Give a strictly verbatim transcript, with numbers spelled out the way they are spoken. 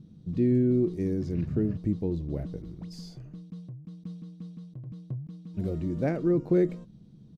do is improve people's weapons. I'm gonna go do that real quick.